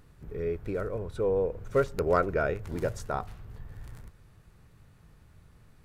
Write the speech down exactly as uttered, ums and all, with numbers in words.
a T R O. So first, the one guy, we got stopped.